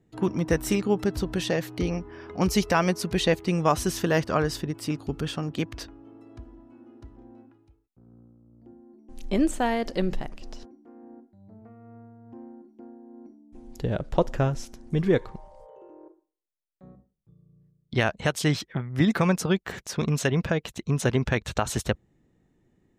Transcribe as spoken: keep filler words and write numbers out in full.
gut mit der Zielgruppe zu beschäftigen und sich damit zu beschäftigen, was es vielleicht alles für die Zielgruppe schon gibt. Inside Impact. Der Podcast mit Wirkung. Ja, herzlich willkommen zurück zu Inside Impact. Inside Impact, das ist der